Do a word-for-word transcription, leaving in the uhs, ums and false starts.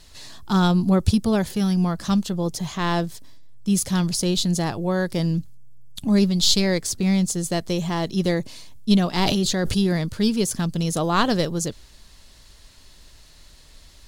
um, where people are feeling more comfortable to have these conversations at work and or even share experiences that they had either, you know, at H R P or in previous companies. A lot of it was at